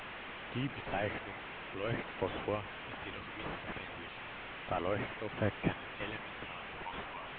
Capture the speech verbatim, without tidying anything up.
Die Bezeichnung Leuchtphosphor ist jedoch missverständlich, da Leuchtstoffe keinen elementaren Phosphor